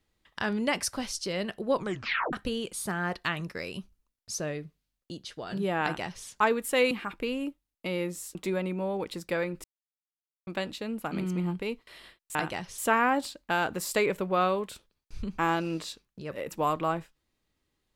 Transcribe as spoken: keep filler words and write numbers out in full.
Um, next question. What makes you happy, sad, angry? So each one, yeah, I guess. I would say happy is do any more, which is going to conventions. That makes mm. me happy. Uh, I guess. Sad, uh, the state of the world and yep. its wildlife.